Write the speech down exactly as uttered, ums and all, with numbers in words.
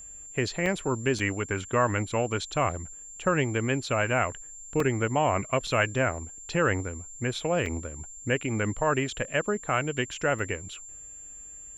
His hands were busy with his garments all this time, turning them inside out, putting them on upside down, tearing them, mislaying them, making them parties to every kind of extravagance.